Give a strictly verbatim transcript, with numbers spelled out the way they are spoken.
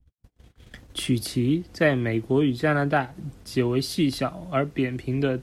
曲奇在美国与加拿大皆为细小而扁平的